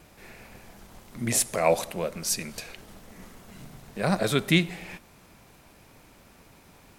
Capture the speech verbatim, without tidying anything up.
missbraucht worden sind. Ja, also die